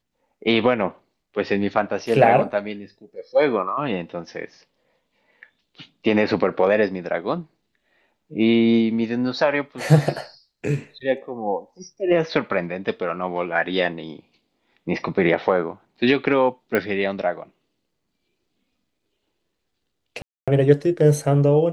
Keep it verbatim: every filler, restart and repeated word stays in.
Y bueno, pues en mi fantasía el dragón Claro. también escupe fuego, ¿no? Y entonces tiene superpoderes mi dragón. Y mi dinosaurio, pues sería como, sí sería sorprendente, pero no volaría ni, ni escupiría fuego. Entonces yo creo preferiría un dragón. Mira, yo estoy pensando